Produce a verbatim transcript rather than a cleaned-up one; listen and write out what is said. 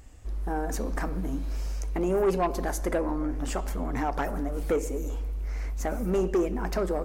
uh, sort of company, and he always wanted us to go on the shop floor and help out when they were busy. So me being, I told you I